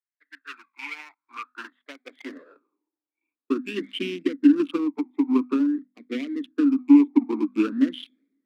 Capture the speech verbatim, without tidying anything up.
Προτείνει για τη λύση των προβλημάτων από άλλες πολιτείες του πολιτείας μας